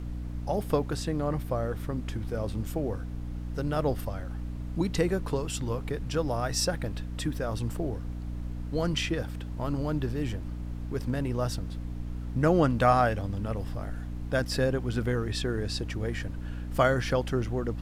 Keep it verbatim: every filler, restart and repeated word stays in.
all focusing on a fire from two thousand four, the Nuttall Fire. We take a close look at July second, two thousand four. One shift on one division, with many lessons. No one died on the Nuttall Fire. That said, it was a very serious situation. Fire shelters were deployed.